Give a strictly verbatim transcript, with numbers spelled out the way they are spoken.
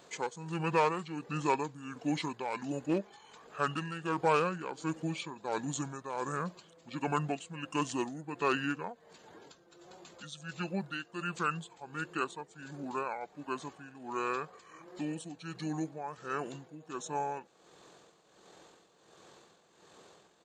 शासन जिम्मेदार है जो इतनी ज्यादा भीड़ को, श्रद्धालुओं को हैंडल नहीं कर पाया, या फिर खुद श्रद्धालु जिम्मेदार हैं? मुझे कमेंट बॉक्स में लिखकर जरूर बताइएगा। इस वीडियो को देखकर ही फ्रेंड्स हमें कैसा फील हो रहा है, आपको कैसा फील हो रहा है, तो सोचिए जो लोग वहाँ हैं उनको कैसा